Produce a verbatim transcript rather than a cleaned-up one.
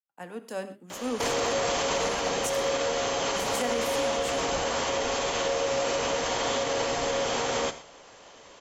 à l'automne ou jouer au foot. Vous avez fait un jeu.